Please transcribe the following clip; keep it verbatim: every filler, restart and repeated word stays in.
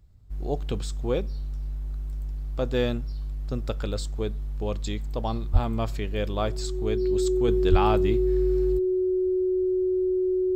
واكتب سكويد، بعدين تنتقل لسكويد بورجيك. طبعا اهم ما في غير لايت سكويد وسكويد العادي.